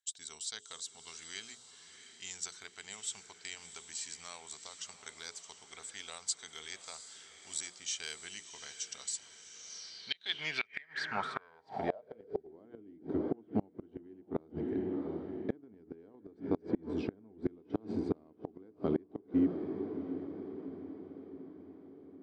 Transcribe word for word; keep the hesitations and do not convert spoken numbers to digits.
za vse, kar smo doživeli, in zahrepenel sem potem, da bi si znal za takšen pregled fotografij lanskega leta vzeti še veliko več časa. Nekaj dni zatem smo se s prijatelji pogovarjali, kako smo preživeli praznike. Eden je dejal, da sta si z ženo vzela čas za pogled na leto, ki